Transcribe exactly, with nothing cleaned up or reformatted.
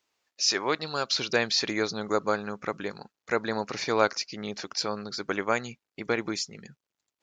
Сегодня мы обсуждаем серьезную глобальную проблему — проблему профилактики неинфекционных заболеваний и борьбы с ними.